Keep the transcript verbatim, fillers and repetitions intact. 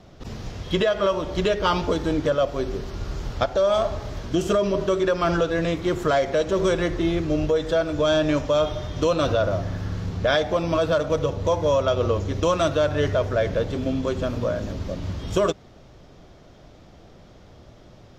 कित्याक लागून कितें काम पळय केलां पळय तर आतां दुसरो मुद्दो कितें मांडलो तेणी की फ्लायटाच्यो खंय रेटी मुंबयच्यान गोंयान येवपाक दोन हजारा हें आयकून म्हाका सारको धक्को कळो लागलो की दोन हजार रेट आ फ्लायटाची मुंबयच्यान गोंयान येवपाक सोड